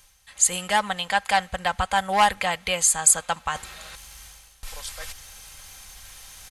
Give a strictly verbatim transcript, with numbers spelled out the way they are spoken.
sehingga meningkatkan pendapatan warga desa setempat. Prospek